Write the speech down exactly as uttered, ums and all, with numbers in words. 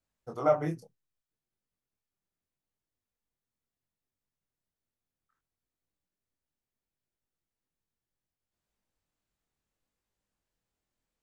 ¿Tú la has visto?